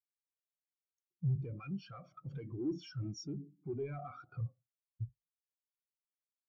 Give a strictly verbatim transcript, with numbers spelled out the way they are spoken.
Mit der Mannschaft auf der Großschanze wurde er Achter.